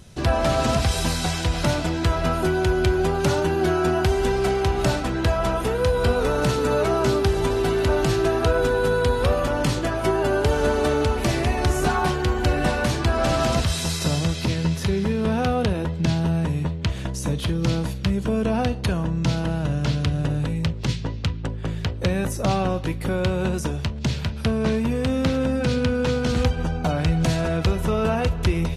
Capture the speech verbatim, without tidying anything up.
Because of